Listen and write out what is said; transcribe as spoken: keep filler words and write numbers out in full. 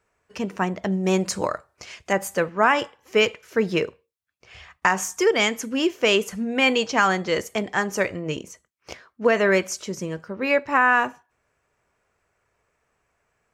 you can find a mentor that's the right fit for you. As students, we face many challenges and uncertainties, whether it's choosing a career path,